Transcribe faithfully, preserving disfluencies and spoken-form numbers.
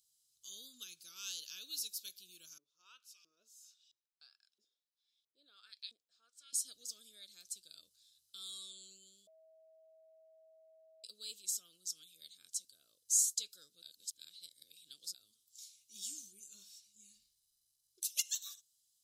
Oh my god, I was expecting you to have hot sauce. Uh, you know, I, I hot sauce was on here, it had to go. Um, a Wavy song was on here, it had to go. Sticker was not here, you know, was out. You re- uh, yeah.